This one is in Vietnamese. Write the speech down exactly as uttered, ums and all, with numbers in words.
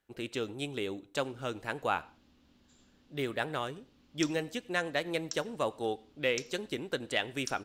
thị trường nhiên liệu trong hơn tháng qua. Điều đáng nói, dù ngành chức năng đã nhanh chóng vào cuộc để chấn chỉnh tình trạng vi phạm